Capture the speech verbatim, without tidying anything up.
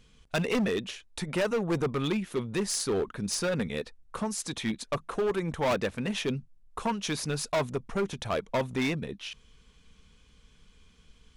An image, together with a belief of this sort concerning it, constitutes, according to our definition, consciousness of the prototype of the image.